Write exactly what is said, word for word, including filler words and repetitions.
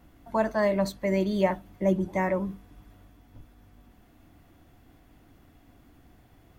puerta de la hospedería, la imitaron.